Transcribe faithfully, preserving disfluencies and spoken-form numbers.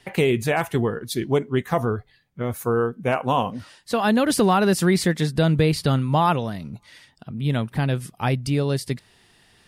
decades afterwards. It wouldn't recover uh, for that long. So I noticed a lot of this research is done based on modeling, um, you know, kind of idealistic